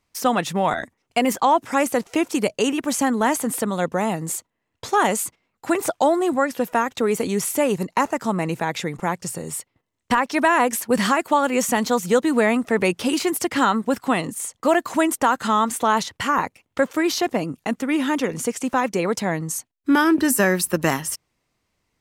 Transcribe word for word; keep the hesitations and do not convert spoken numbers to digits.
so much more. And is all priced at fifty to eighty percent less than similar brands. Plus, Quince only works with factories that use safe and ethical manufacturing practices. Pack your bags with high-quality essentials you'll be wearing for vacations to come with Quince. Go to quince.com slash pack for free shipping and three hundred sixty-five day returns. Mom deserves the best.